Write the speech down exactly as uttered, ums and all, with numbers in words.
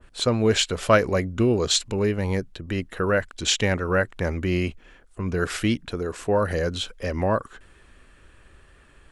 Some wish to fight like duelists, believing it to be correct to stand erect and be, from their feet to their foreheads, a mark.